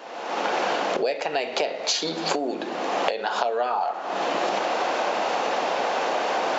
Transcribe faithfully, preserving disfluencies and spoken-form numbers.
Where can I get cheap food in Harar?